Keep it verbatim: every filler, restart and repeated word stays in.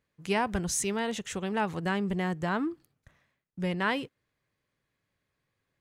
נוגע בנושאים האלה שקשורים לעבודה עם בני אדם, בעיניי,